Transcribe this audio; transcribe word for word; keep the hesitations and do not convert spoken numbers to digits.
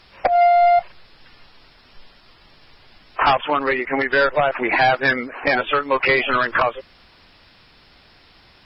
House one Radio, can we verify if we have him in a certain location or in custody?